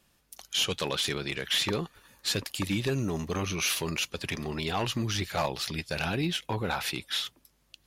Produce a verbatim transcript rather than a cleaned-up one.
Sota la seva direcció s'adquiriren nombrosos fons patrimonials musicals, literaris o gràfics.